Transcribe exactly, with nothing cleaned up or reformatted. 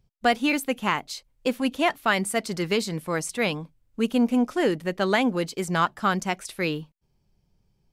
But here's the catch. If we can't find such a division for a string, we can conclude that the language is not context-free.